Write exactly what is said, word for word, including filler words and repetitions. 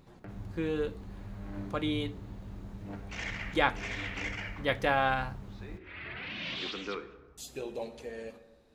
คือพอดีอยากอยากจะ You can do it. Still don't care.